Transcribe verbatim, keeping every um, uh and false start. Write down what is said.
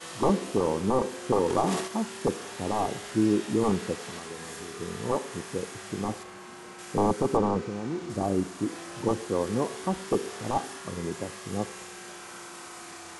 ご章の今日ははち節からじゅうよん節までの部分を見ていきます。トトロの手紙だいいち、ご章のはち節からお読みいたします。